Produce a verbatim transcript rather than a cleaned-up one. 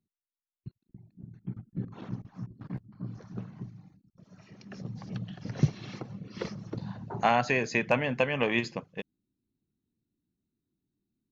Ah, sí, sí, también, también lo he visto.